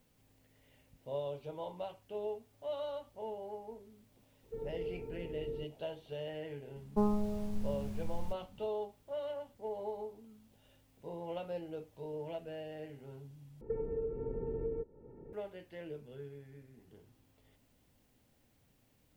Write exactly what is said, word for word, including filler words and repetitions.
Forge mon marteau, oh oh, mais j'y plie les étincelles. Forge mon marteau, oh oh, pour la belle, pour la belle. Blonde était le brune.